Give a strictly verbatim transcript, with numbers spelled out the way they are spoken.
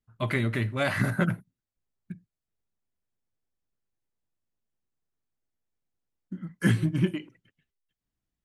Ok, ok, bueno.